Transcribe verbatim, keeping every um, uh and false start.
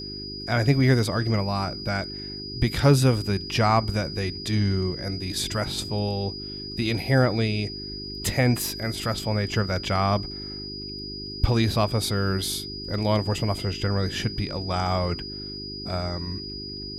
And I think we hear this argument a lot that because of the job that they do and the stressful, the inherently tense and stressful nature of that job, police officers and law enforcement officers generally should be allowed um,